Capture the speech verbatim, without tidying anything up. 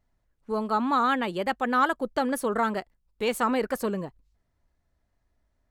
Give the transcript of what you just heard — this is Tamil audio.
உங்க அம்மா நான் எத பண்ணாலும் குத்தம்னு சொல்றாங்க. பேசாம இருக்க சொல்லுங்க.